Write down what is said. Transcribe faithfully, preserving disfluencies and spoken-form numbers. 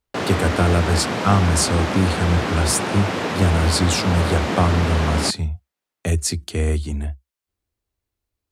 και κατάλαβες άμεσα ότι είχαν πλαστεί για να ζήσουν για πάντα μαζί. Έτσι και έγινε.